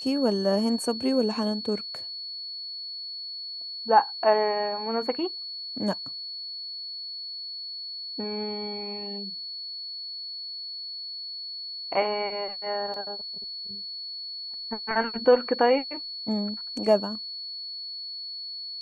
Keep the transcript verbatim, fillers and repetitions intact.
زكي ولا هند صبري ولا حنان ترك؟ لا، آه منى زكي. لا. مم، آه حنان ترك طيب. امم جدع.